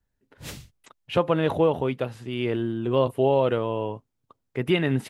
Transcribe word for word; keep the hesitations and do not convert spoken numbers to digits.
Yo poner juego, jueguitos así, el God of War o que tienen